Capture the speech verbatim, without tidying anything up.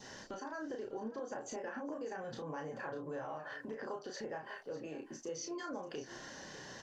사람들이 온도 자체가 한국이랑은 좀 많이 다르고요. 근데 그것도 제가 여기 이제 십 년 넘게